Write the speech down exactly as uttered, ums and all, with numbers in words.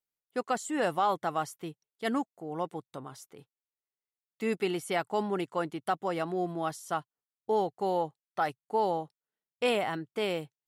joka syö valtavasti ja nukkuu loputtomasti. Tyypillisiä kommunikointitapoja muun muassa OK tai K, E M T